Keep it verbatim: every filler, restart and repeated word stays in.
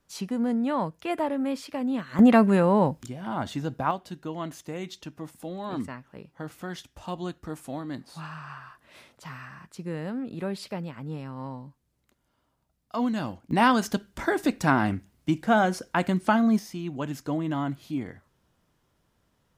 지금은요, 깨달음의 시간이 아니라고요. Yeah, she's about to go on stage to perform. Exactly. Her first public performance. 와, 자, 지금 이럴 시간이 아니에요. Oh no, now is the perfect time because I can finally see what is going on here.